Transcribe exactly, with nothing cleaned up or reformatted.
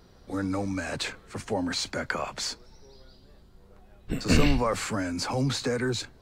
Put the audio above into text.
We're no match for former Spec Ops. So some of our friends, homesteaders,